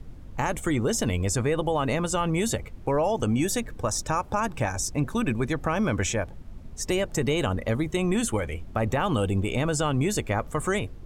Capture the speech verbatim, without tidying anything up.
Ad-free listening is available on Amazon Music or all the music plus top podcasts included with your Prime membership. Stay up to date on everything newsworthy by downloading the Amazon Music app for free